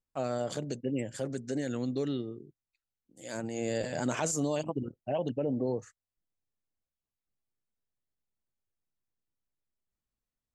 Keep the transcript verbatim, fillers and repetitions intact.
آه خرب الدنيا، خرب الدنيا اليومين دول. يعني انا حاسس ان هو هياخد هياخد البالون دور.